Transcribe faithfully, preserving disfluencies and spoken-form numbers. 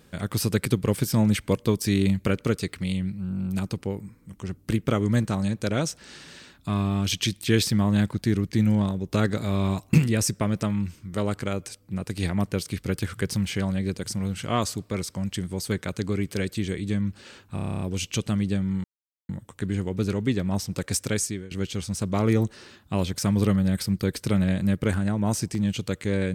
Ako sa takíto profesionálni športovci pred pretekmi na to po, akože pripravujú mentálne teraz? A že či tiež si mal nejakú tý rutinu alebo tak. A ja si pamätám veľakrát na takých amatérských pretekoch, keď som šiel niekde, tak som rozumel, že á, super, skončím vo svojej kategórii tretí, že idem, a, alebo že čo tam idem ako keby že vôbec robiť, a mal som také stresy, vieš, večer som sa balil, ale že samozrejme nejak som to extra ne, nepreháňal. Mal si ty niečo také,